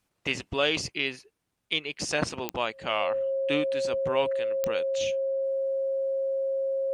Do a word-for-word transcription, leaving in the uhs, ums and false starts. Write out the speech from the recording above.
This place is inaccessible by car due to the broken bridge.